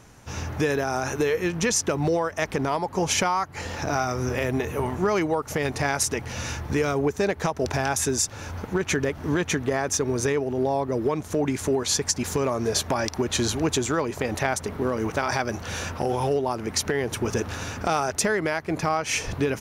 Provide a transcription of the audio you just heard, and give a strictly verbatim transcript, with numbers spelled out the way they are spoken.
that uh, they're just a more economical shock, uh, and it really worked fantastic. The, uh, within a couple passes, Richard Richard Gadsden was able to log a one forty-four sixty foot on this bike, which is which is really fantastic, really, without having a whole lot of experience with it. Uh, Terry McIntosh did a